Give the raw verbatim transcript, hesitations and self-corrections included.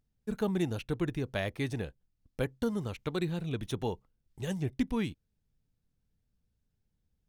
Courier company നഷ്ടപ്പെടുത്തിയ പാക്കേജിന് പെട്ടെന്ന് നഷ്ടപരിഹാരം ലഭിച്ചപ്പോ ഞാൻ ഞെട്ടിപ്പോയി.